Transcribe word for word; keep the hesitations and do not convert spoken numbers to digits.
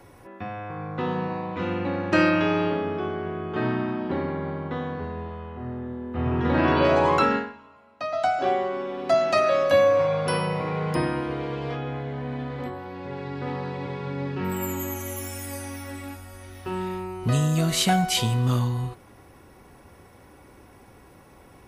你又想起某